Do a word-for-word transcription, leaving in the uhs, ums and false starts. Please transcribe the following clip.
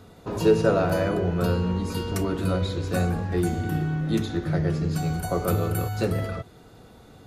接下来我们一起度过这段时间，可以一直开开心心、快快乐乐、健健康。